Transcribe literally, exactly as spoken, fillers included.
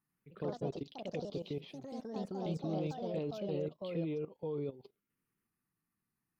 Cosmetic application, including hairspray, carrier oil.